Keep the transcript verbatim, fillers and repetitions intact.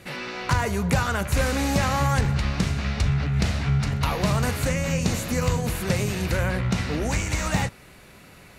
Are you gonna turn me on? I wanna taste your flavor. Will you let